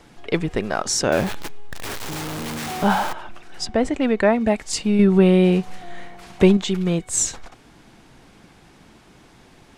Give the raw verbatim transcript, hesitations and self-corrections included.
everything now. So uh, so basically we're going back to where Benji met